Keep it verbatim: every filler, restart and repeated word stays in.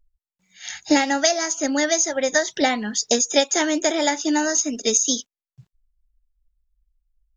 La novela se mueve sobre dos planos, estrechamente relacionados entre sí.